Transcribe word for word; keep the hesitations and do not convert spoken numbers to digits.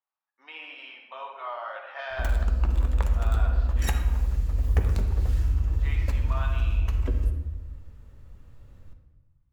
Me, Bogart, Hess, uh, Stu, J C Money.